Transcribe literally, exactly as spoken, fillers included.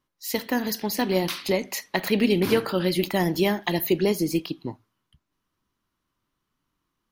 Certains responsables et athlètes attribuent les médiocres résultats indiens à la faiblesse des équipements.